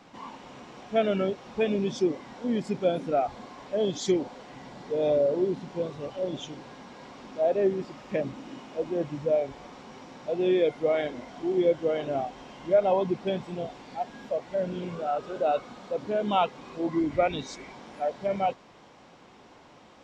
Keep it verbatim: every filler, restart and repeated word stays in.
Pen on the pen on the show. Who you see pencil? Ain't show. Yeah, who you see pencil? Ain't show. I don't use pen as a design. As a drawing. Who you drawing now? You know what the pen you know for pen so that the pen mark will be vanished. Like pen mark